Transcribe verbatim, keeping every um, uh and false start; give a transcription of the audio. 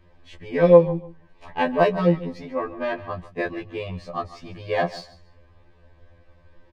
H B O, and right now you can see her Manhunt Deadly Games on C B S.